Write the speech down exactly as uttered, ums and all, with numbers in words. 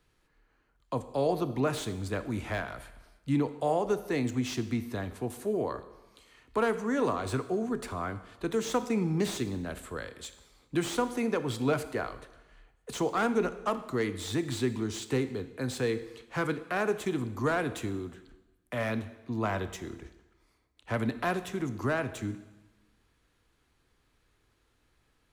of all the blessings that we have. You know, all the things we should be thankful for. But I've realized that over time that there's something missing in that phrase. There's something that was left out. So I'm going to upgrade Zig Ziglar's statement and say, have an attitude of gratitude and latitude. Have an attitude of gratitude